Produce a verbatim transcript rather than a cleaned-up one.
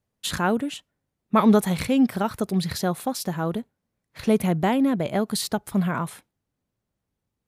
schouders, maar omdat hij geen kracht had om zichzelf vast te houden, gleed hij bijna bij elke stap van haar af.